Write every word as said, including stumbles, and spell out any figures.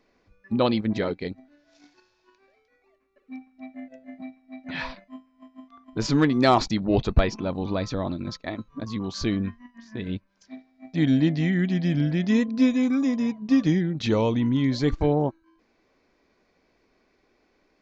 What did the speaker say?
Not even joking. There's some really nasty water-based levels later on in this game, as you will soon see. Jolly music for...